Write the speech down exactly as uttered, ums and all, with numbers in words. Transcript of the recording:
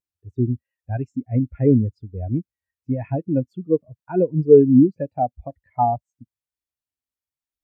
Deswegen lade ich Sie ein, Pionier zu werden. Sie erhalten dann Zugriff auf alle unsere Newsletter, Podcasts,